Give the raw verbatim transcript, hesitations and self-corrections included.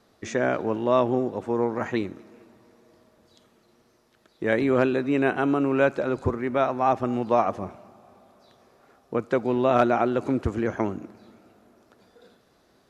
يشاء والله غفور رحيم. يا أيها الذين آمنوا لا تأكلوا الربا أضعافا مضاعفة واتقوا الله لعلكم تفلحون.